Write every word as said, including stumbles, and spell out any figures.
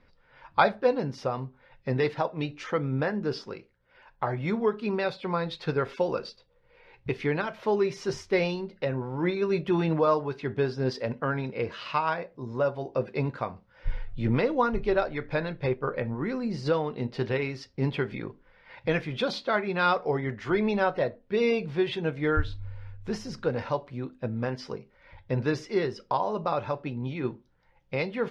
I've been in some, and they've helped me tremendously. Are you working masterminds to their fullest? If you're not fully sustained and really doing well with your business and earning a high level of income, you may want to get out your pen and paper and really zone in today's interview. And if you're just starting out or you're dreaming out that big vision of yours, this is going to help you immensely. And this is all about helping you and your